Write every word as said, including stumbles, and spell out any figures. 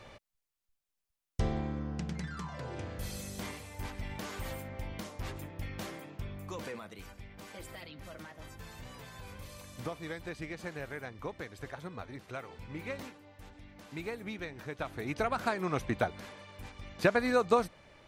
COPE Madrid. Estar informado. doce y veinte sigues en Herrera en COPE, en este caso en Madrid, claro. Miguel, Miguel vive en Getafe y trabaja en un hospital. Se ha pedido dos